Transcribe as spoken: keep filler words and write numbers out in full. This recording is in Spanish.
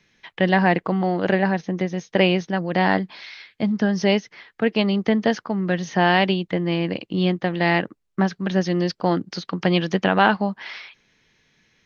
relajar como relajarse ante ese estrés laboral. Entonces, ¿por qué no intentas conversar y tener y entablar más conversaciones con tus compañeros de trabajo?